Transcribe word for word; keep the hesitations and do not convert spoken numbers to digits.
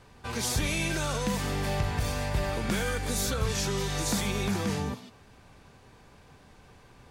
Casino, American Social Casino.